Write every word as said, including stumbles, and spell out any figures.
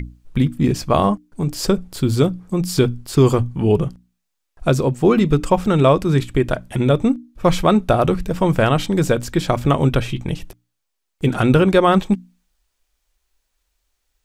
blieb wie es war und S zu S und S zu R wurde. Also obwohl die betroffenen Laute sich später änderten, verschwand dadurch der vom Werner'schen Gesetz geschaffene Unterschied nicht. In anderen germanischen